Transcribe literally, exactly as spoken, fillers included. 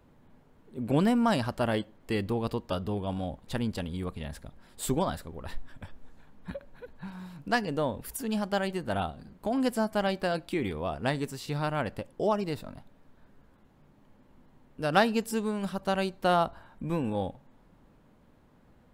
ごねんまえ働いて動画撮った動画もチャリンチャリン言うわけじゃないですか。すごないですかこれだけど普通に働いてたら今月働いた給料は来月支払われて終わりですよね。だから来月分働いた分を